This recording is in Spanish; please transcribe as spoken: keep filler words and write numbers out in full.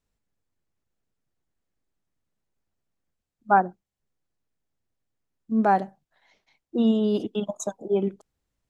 Vale, vale. Y, y eso, y el